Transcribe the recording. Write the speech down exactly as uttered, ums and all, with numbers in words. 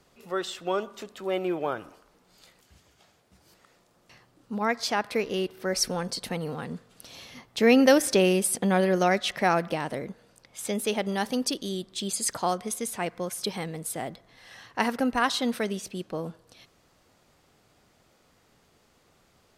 verse one to twenty-one. Mark chapter eight, verse one to twenty-one. During those days, another large crowd gathered. Since they had nothing to eat, Jesus called his disciples to him and said, I have compassion for these people.